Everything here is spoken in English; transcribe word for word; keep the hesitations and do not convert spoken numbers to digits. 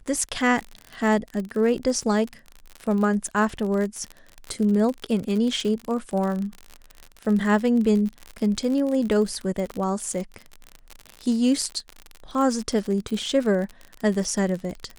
This cat had a great dislike, for months afterwards, to milk in any shape or form, from having been continually dosed with it while sick. He used positively to shiver at the sight of it.